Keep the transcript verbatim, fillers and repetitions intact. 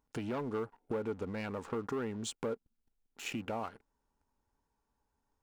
The younger wedded the man of her dreams, but she died.